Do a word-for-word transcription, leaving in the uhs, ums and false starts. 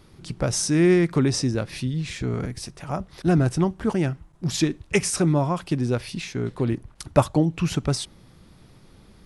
qui passait, collait ses affiches, euh, et cetera. Là, maintenant, plus rien. Ou c'est extrêmement rare qu'il y ait des affiches euh, collées. Par contre, tout se passe